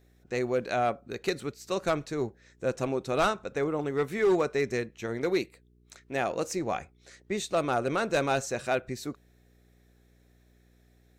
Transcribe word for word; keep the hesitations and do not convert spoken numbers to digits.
They would, uh, the kids would still come to the Talmud Torah, but they would only review what they did during the week. Now, let's see why.